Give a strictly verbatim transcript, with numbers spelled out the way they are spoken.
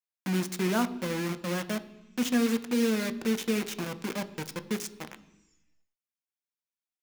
Mister Lockwood, however, who shows a clear appreciation of the efforts of this staff.